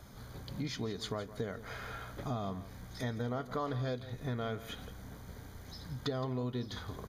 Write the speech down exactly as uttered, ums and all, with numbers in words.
Usually it's right there. Um, and then I've gone ahead and I've downloaded